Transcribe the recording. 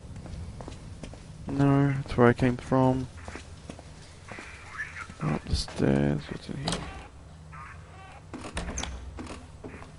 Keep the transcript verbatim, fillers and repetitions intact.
No, that's where I came from. Up the stairs, what's in here?